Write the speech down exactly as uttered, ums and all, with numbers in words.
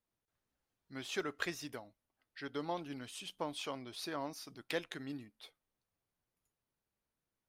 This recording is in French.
Monsieur le président, je demande une suspension de séance de quelques minutes.